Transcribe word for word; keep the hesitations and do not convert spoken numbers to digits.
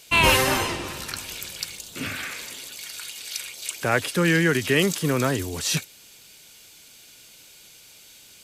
抱きというより元気のないおしっ